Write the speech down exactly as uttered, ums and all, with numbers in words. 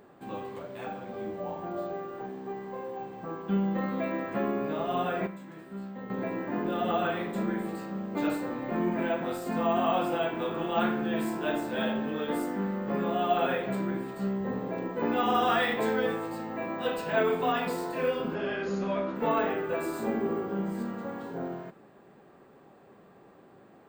Look wherever you want. Night drift, night drift, just the moon and the stars and the blackness that's endless. Night drift, night drift, the terrifying stillness or quiet that soothes.